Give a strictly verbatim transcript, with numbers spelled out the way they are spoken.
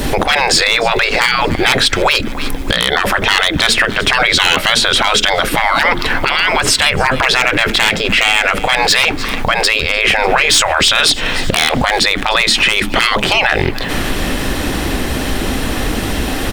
Quincy will be held next week. The Norfolk County District Attorney's Office is hosting the forum, along with State Representative Jackie Chan of Quincy, Quincy Asian Resources, and Quincy Police Chief Paul Keenan.